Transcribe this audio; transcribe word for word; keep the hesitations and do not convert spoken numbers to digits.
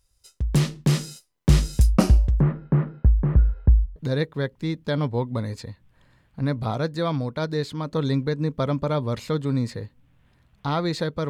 દરેક વ્યક્તિ તેનો ભોગ બને છે અને ભારત જેવા મોટા દેશમાં તો લિંગભેદની પરંપરા વર્ષો જૂની છે. આ વિષય પર